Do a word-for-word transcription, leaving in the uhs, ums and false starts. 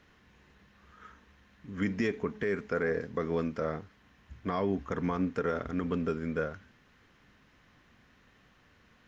ವಿದ್ಯೆ ಕೊಟ್ಟೇ ಇರ್ತಾರೆ ಭಗವಂತ. ನಾವು ಕರ್ಮಾಂತರ ಅನುಬಂಧದಿಂದ